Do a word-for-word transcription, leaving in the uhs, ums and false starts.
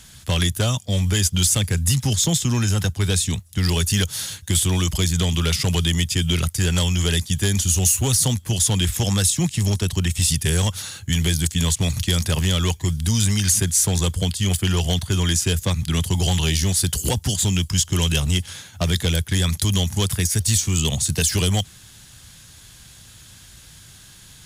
par l'État en baisse de cinq à dix pour cent selon les interprétations. Toujours est-il que selon le président de la Chambre des métiers de l'artisanat en Nouvelle-Aquitaine, ce sont soixante pour cent des formations qui vont être déficitaires. Une baisse de financement qui intervient alors que douze mille sept cents apprentis ont fait leur rentrée dans les C F A de notre grande région. C'est trois pour cent de plus que l'an dernier, avec à la clé un taux d'emploi très satisfaisant. C'est assurément